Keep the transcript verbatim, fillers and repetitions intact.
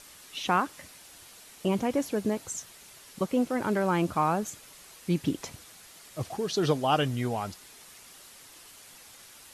shock, antidysrhythmics, looking for an underlying cause, repeat. Of course, there's a lot of nuance.